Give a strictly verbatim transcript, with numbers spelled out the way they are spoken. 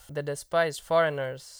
The despised foreigners